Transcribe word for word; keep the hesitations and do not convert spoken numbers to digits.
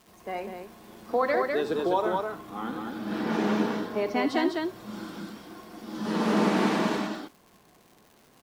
Stay. Stay. Quarter. quarter. There's a There's quarter. A quarter. All right. Pay attention. Pay attention.